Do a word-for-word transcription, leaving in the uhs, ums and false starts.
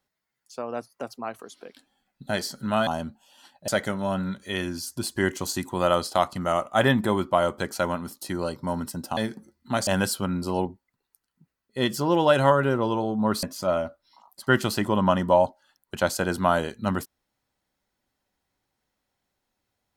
So that's that's my first pick. Nice. And my second one is the spiritual sequel that I was talking about. I didn't go with biopics. I went with two like moments in time. I, my and this one's a little, it's a little lighthearted, a little more. It's a spiritual sequel to Moneyball, which I said is my number. Th-